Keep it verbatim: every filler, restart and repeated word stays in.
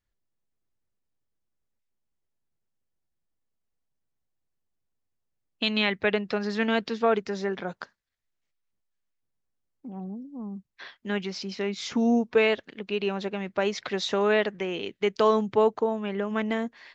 Genial, pero entonces uno de tus favoritos es el rock. Mm. No, yo sí soy súper, lo que diríamos acá en mi país, crossover, de, de todo un poco, melómana.